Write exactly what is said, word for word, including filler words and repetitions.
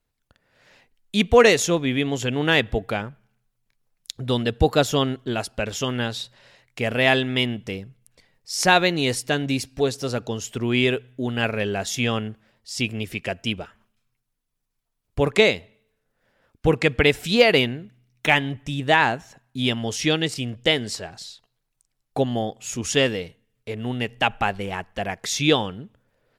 Y por eso vivimos en una época donde pocas son las personas que realmente saben y están dispuestas a construir una relación significativa. ¿Por qué? Porque prefieren cantidad y emociones intensas, como sucede en una etapa de atracción,